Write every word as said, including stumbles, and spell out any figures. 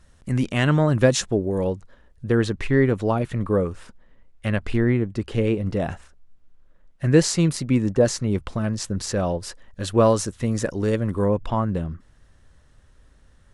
In the animal and vegetable world, there is a period of life and growth, and a period of decay and death. And this seems to be the destiny of planets themselves, as well as the things that live and grow upon them.